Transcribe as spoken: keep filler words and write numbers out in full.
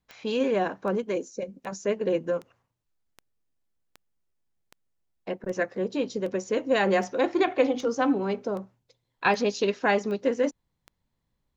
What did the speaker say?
Filha, polidense, é um segredo. É, pois acredite, depois você vê. Aliás, minha filha, porque a gente usa muito. A gente faz muito exercício.